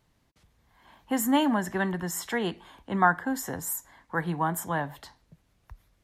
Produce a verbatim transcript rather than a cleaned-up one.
His name was given to the street in Marcoussis where he once lived.